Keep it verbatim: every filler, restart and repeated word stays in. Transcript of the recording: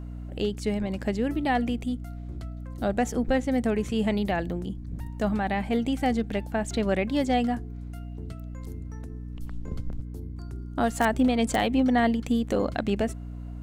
एक जो है मैंने खजूर भी डाल दी थी और बस ऊपर से मैं थोड़ी सी हनी डाल दूँगी तो हमारा हेल्दी सा जो ब्रेकफास्ट है वो रेडी हो जाएगा। और साथ ही मैंने चाय भी बना ली थी, तो अभी बस